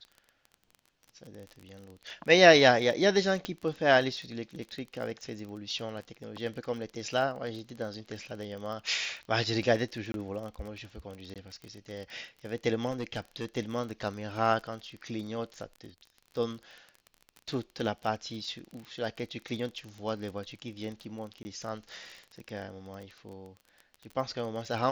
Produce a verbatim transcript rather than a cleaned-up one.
Ça doit être bien l'autre. Mais il y a, il y a- il y a- il y a des gens qui préfèrent aller sur l'électrique avec ces évolutions, la technologie, un peu comme les Tesla. Moi, j'étais dans une Tesla dernièrement. Bah, je regardais toujours le volant, comment le chauffeur conduisait, parce que c'était, il y avait tellement de capteurs, tellement de caméras. Quand tu clignotes, ça te donne toute la partie sur, où- sur laquelle tu clignotes, tu vois les voitures qui viennent, qui montent, qui descendent. C'est qu'à un moment, il faut. Je pense qu'à un moment, ça rend